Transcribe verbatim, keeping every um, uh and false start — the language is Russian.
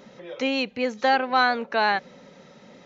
ты пиздарванка